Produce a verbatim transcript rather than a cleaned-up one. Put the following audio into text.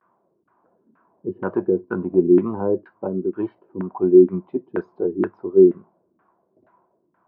Ich hatte gestern die Gelegenheit, beim Bericht vom Kollegen Chichester hier zu reden.